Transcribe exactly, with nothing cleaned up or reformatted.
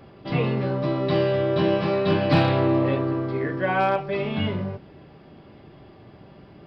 As a teardrop in